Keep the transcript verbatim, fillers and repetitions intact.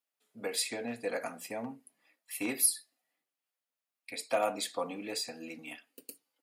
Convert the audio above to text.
versiones de la canción "Thieves" que estaban disponibles en línea.